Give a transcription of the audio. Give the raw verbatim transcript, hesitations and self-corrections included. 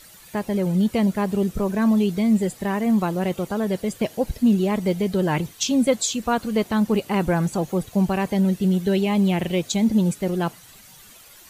Statele Unite, în cadrul programului de înzestrare în valoare totală de peste opt miliarde de dolari. cincizeci și patru de tancuri Abrams au fost cumpărate în ultimii doi ani, iar recent Ministerul